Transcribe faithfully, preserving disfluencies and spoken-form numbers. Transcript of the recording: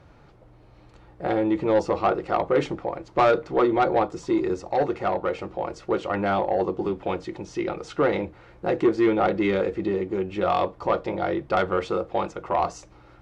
And you can also hide the calibration points. But what you might want to see is all the calibration points, which are now all the blue points you can see on the screen. That gives you an idea if you did a good job collecting a diverse set of points across